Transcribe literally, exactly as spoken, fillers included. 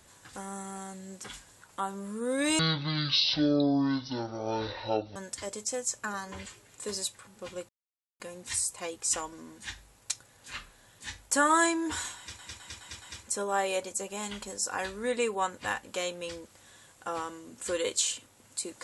and I'm really sorry that I haven't edited, and this is probably going to take some time till I edit again, because I really want that gaming um, footage to